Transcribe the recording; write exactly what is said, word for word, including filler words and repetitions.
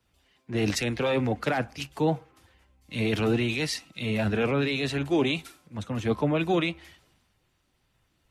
del Centro Democrático eh, Rodríguez, eh, Andrés Rodríguez el Guri, más conocido como el Guri,